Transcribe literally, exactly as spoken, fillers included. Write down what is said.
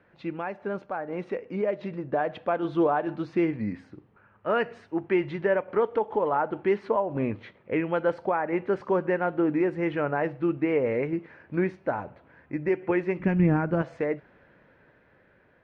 de mais transparência e agilidade para o usuário do serviço. Antes, o pedido era protocolado pessoalmente em uma das quarenta coordenadorias regionais do D R no estado e depois encaminhado à sede